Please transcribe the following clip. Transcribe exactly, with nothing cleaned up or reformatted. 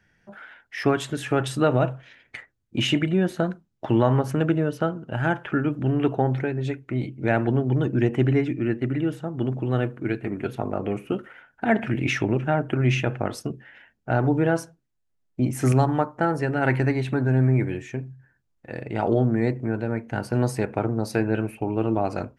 Şu açısı şu açısı da var. İşi biliyorsan, kullanmasını biliyorsan her türlü bunu da kontrol edecek bir yani bunu bunu üretebilecek üretebiliyorsan bunu kullanıp üretebiliyorsan daha doğrusu her türlü iş olur. Her türlü iş yaparsın. E, bu biraz sızlanmaktan ziyade harekete geçme dönemi gibi düşün. E, ya olmuyor etmiyor demektense nasıl yaparım nasıl ederim soruları bazen